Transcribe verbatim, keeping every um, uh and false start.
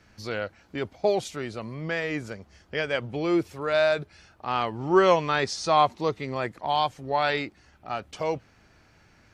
there. The upholstery is amazing. They got that blue thread, uh, real nice, soft looking, like off-white uh, taupe.